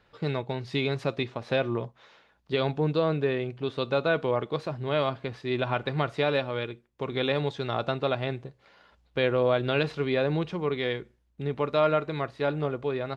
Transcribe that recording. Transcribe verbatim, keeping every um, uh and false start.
que no consiguen satisfacerlo. Llega un punto donde incluso trata de probar cosas nuevas, que si las artes marciales, a ver por qué les emocionaba tanto a la gente. Pero a él no le servía de mucho porque no importaba el arte marcial, no le podían